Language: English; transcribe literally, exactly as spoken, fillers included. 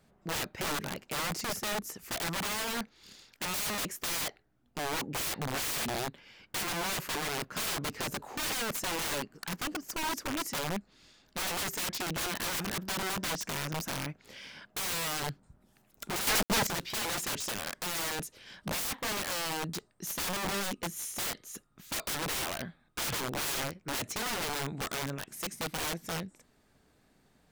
what, paid like eighty-two cents for every dollar, and that makes that gap widen even more for women of color, because according to like, I think it's twenty twenty-two, and I researched again, I haven't updated my bitch, guys, I'm sorry, um, I went to the Pew Research Center, and black women earned seventy cents for every dollar, while Latino women were earning like sixty-five cents.